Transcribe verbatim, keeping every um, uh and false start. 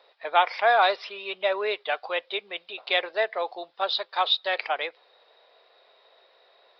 Efallai aeth hi i newid ac wedyn mynd i gerdded o gwmpas y castell ar ei